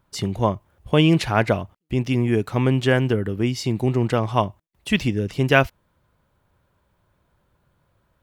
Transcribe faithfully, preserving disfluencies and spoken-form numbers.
情况，欢迎查找并订阅 Common Gender 的微信公众账号，具体的添加